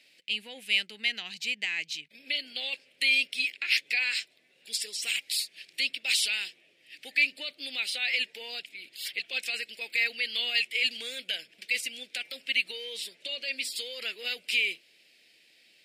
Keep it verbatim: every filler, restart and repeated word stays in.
envolvendo o menor de idade. O menor tem que arcar com seus atos, tem que baixar. Porque enquanto não baixar, ele pode, ele pode fazer com qualquer um menor, ele, ele manda. Porque esse mundo está tão perigoso. Toda emissora, é o quê?